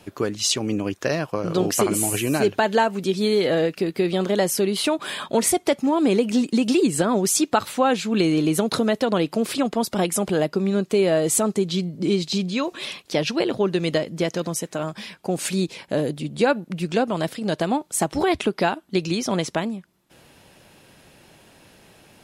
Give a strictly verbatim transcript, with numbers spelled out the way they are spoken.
coalition minoritaire euh, au Parlement régional. Donc c'est pas de là, vous diriez, euh, que, que viendrait la solution. On le sait peut-être moins, mais l'Église hein, aussi parfois joue les, les entremetteurs dans les conflits. On pense par exemple à la communauté euh, Sant'Egidio qui a joué le rôle de médiateur dans certains conflits euh, du, diob, du globe, en Afrique notamment. Ça pourrait être le cas, l'Église en Espagne ?